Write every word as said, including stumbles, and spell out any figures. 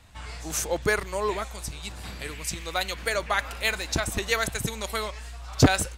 Uf, Oper no lo va a conseguir. Aero consiguiendo daño, pero back air de Chaz se lleva este segundo juego. Chaz